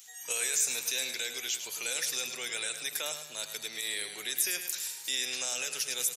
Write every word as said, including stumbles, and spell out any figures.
Jaz sem Etienne Gregorič Pohle, študent drugega letnika na Akademiji v Gorici in na letošnji razstavi